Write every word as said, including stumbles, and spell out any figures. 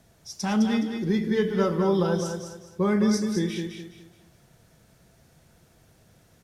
Stanley recreated her role as Bernice Fish.